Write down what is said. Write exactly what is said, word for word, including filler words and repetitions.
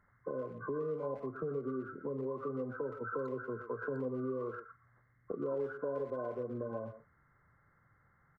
uh, gaining opportunities when working in social services for so many years that you always thought about. And uh,